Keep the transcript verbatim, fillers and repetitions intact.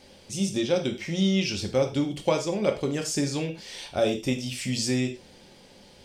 existe déjà depuis, je sais pas, deux ou trois ans. La première saison a été diffusée